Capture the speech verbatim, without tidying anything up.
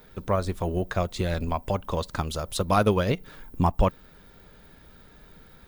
Surprised if I walk out here and my podcast comes up. So by the way, my pod